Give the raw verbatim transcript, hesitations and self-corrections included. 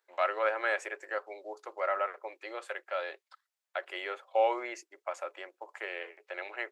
Sin embargo, déjame decirte que fue un gusto poder hablar contigo acerca de aquellos hobbies y pasatiempos que tenemos en